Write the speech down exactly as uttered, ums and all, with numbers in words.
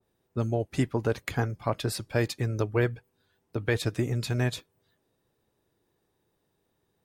The more people that can participate in the web, the better the internet.